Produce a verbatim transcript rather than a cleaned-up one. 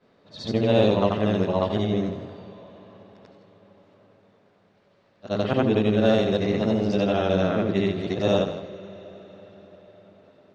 بسم الله الرحمن الرحيم. الحمد لله الذي أنزل على عبده الكتاب